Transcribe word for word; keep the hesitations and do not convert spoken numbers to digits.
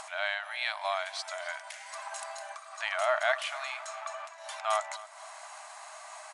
I realized that they are actually not